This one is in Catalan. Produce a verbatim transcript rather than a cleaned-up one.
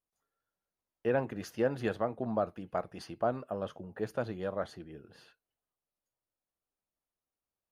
Eren cristians i es van convertir participant en les conquestes i guerres civils.